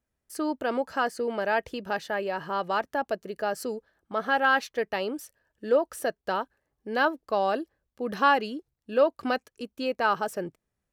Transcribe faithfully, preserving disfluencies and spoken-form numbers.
सु प्रमुखासु मराठीभाषायाः वार्तापत्रिकासु महाराष्ट्र टैम्स्, लोक्सत्ता, नव काल्, पुढारी, लोक्मत् इत्येताः सन्ति।